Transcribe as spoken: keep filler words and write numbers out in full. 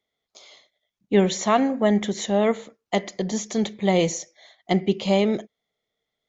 Your son went to serve at a distant place, and became